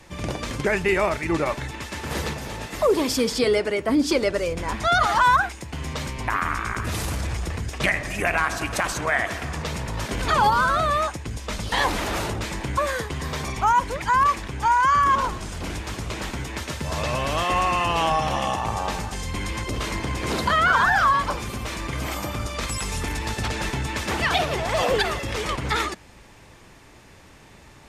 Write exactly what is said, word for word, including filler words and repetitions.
Galdi hor, hirurok. Uraxe xelebretan xelebrena. Geldiara zitzazue.